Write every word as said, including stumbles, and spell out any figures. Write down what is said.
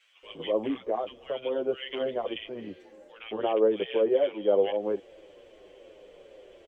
we've gotten somewhere this spring. Obviously, we're not ready to play yet. We got a long way to